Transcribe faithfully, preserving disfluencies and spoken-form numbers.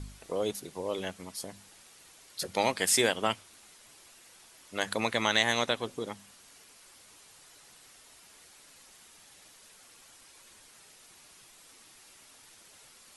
Roy, frijoles, no sé. Supongo que sí, ¿verdad? No es como que manejan otra cultura.